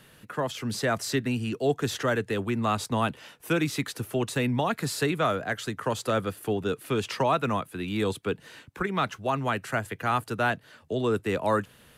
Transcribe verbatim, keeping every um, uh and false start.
Crofts from South Sydney, he orchestrated their win last night, thirty-six to fourteen. Mike Acevo actually crossed over for the first try of the night for the Eels, but pretty much one-way traffic after that. All of their origin